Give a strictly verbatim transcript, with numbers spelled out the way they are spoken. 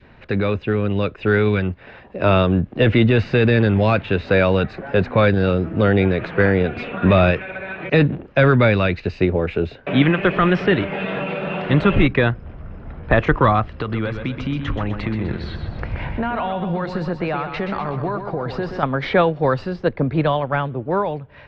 to go through and look through, and um, if you just sit in and watch a sale, it's it's quite a learning experience. But it, everybody likes to see horses, even if they're from the city. In Topeka, Patrick Roth, W S B T twenty-two News. Not all the horses at the auction are work horses. Some are show horses that compete all around the world.